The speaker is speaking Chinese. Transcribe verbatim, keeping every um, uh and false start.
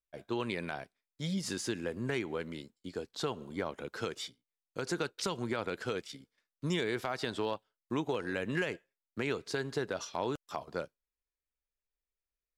百多年来一直是人类文明一个重要的课题。而这个重要的课题，你也会发现说，如果人类没有真正的好好的